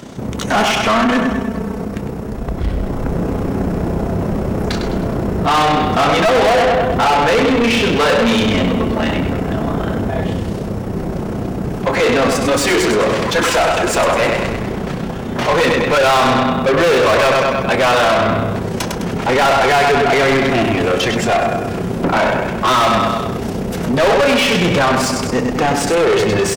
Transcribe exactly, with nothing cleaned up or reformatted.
Gosh darn it. Um, um, you know what? Uh, maybe we should let me handle the planning from now on, actually. Okay, no, no, seriously, look, check this out, check this out, okay? Okay, but, um, but really, though, I got, I got, um, I got, I got a good, I got a good plan here, though, check this out. Alright, um, nobody should be down, downstairs in this